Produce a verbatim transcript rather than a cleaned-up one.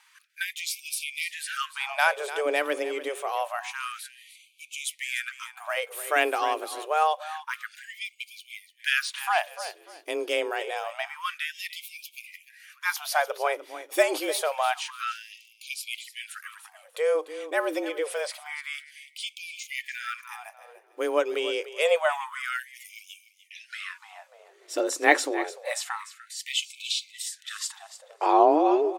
Not just listening, not just helping, not just doing everything you do for all of our shows, but just being a great friend to all of us as well. I can prove it because we are best friends in game right now. And maybe one day Lucky friends will be here. That's beside the point. Thank you so much, uh, Casey and Cuban, for everything you do and everything you do for this community. Keep on trucking on. We wouldn't be anywhere where we are without you. So this next one is from Special Editions. Just oh.